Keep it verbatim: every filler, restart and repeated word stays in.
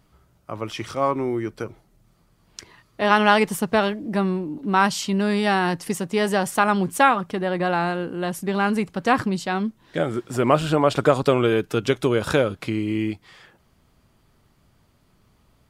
אבל שחררנו יותר. ערן, אולי רגע תספר גם מה השינוי התפיסתי הזה עשה למוצר, כדי רגע להסביר לאן זה התפתח משם. כן, זה, זה משהו שממש לקח אותנו לטראג'קטורי אחר, כי